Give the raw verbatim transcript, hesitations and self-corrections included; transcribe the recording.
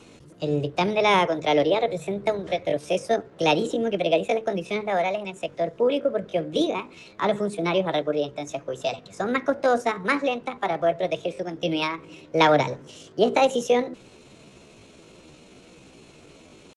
El dictamen de la Contraloría representa un retroceso clarísimo que precariza las condiciones laborales en el sector público porque obliga a los funcionarios a recurrir a instancias judiciales que son más costosas, más lentas para poder proteger su continuidad laboral. Y esta decisión